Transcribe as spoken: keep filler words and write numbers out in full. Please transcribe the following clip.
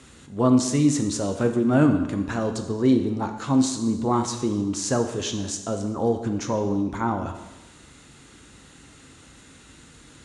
One sees himself every moment compelled to believe in that constantly blasphemed selfishness as an all-controlling power.